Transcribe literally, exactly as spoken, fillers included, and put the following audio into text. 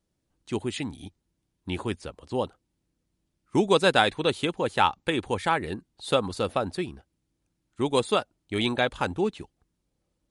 就会是你，你会怎么做呢？如果在歹徒的胁迫下被迫杀人，算不算犯罪呢？如果算，又应该判多久？